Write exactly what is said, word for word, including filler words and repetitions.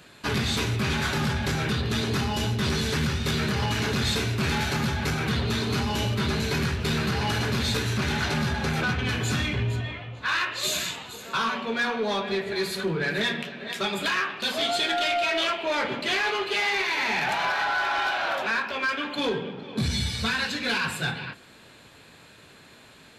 Ah, como é o óbvio e frescura, né? Vamos lá? Tô sentindo quem quer meu corpo. Quer ou não quer? Ah, tomar no cu. Para de graça.